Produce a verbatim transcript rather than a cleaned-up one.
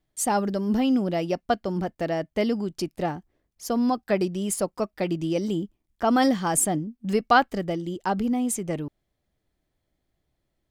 ಸಾವಿರದ ಒಂಬೈನೂರ ಎಪ್ಪತ್ತೊಂಬತ್ತರ ತೆಲುಗು ಚಿತ್ರ ಸೊಮ್ಮೊಕ್ಕಡಿದಿ ಸೊಕ್ಕೊಕ್ಕಡಿದಿಯಲ್ಲಿ ಕಮಲ್ ಹಾಸನ್ ದ್ವಿಪಾತ್ರದಲ್ಲಿ ಅಭಿನಯಿಸಿದರು.